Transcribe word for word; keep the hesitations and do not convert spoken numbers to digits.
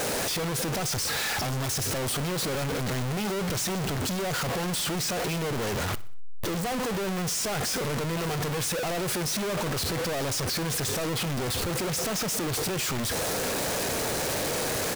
de tasas. Además, Estados Unidos le dan el Reino Unido, Brasil, Turquía, Japón, Suiza y Noruega. El banco Goldman Sachs recomienda mantenerse a la defensiva con respecto a las acciones de Estados Unidos porque las tasas de los treasuries